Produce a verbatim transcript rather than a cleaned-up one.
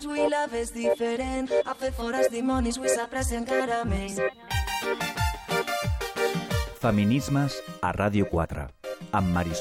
We love és diferent. A fer fora els dimonis, we s'aprecia encara més. Feminismes a Ràdio quatre, amb Marisol